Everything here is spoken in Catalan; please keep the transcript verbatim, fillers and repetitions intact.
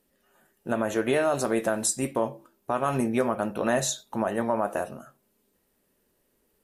La majoria dels habitants d'Ipoh parlen l'idioma cantonès com a llengua materna.